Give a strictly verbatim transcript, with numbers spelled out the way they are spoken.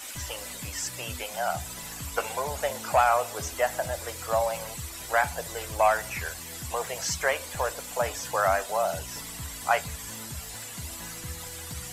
seemed to be speeding up. The moving cloud was definitely growing rapidly larger, moving straight toward the place where I was. I